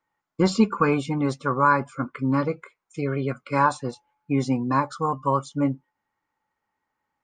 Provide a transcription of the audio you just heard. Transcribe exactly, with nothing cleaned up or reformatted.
This equation is derived from kinetic theory of gases using Maxwell-Boltzmann